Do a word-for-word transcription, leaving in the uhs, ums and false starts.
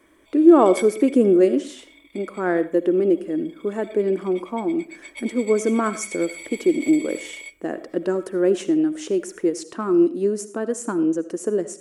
"Do you also speak English?" inquired the Dominican, who had been in Hong Kong, and who was a master of Pidgin English, that adulteration of Shakespeare's tongue used by the sons of the Celestials.